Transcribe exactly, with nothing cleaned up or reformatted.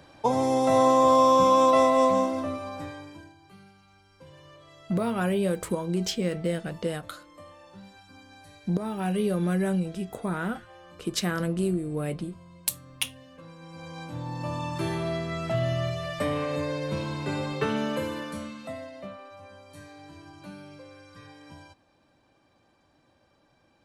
Bak ariyo twon gitye adek adek. Bak ariyo ma rangigi kwar kicanogi i wi wadi.